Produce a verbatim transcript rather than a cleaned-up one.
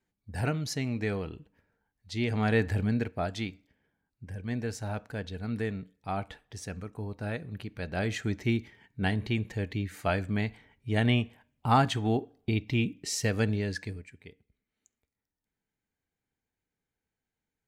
धर्म सिंह देओल जी, हमारे धर्मेंद्र पाजी, धर्मेंद्र साहब का जन्मदिन आठ दिसंबर को होता है। उनकी पैदाइश हुई थी नाइनटीन थर्टी फाइव में, यानी आज वो सत्तासी इयर्स के हो चुके।